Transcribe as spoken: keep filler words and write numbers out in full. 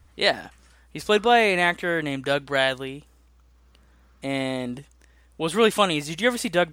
Yeah. He's played by an actor named Doug Bradley. And what's really funny is, did you ever see Doug